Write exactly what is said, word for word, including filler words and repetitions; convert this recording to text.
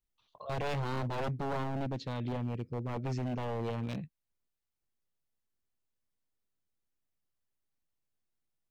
अरे हाँ भाई, दुआओं ने बचा लिया मेरे को, भाभी जिंदा हो गया मैं।